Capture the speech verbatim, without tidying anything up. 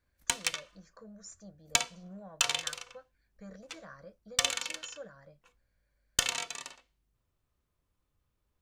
mettere il combustibile di nuovo in acqua per liberare l'energia solare.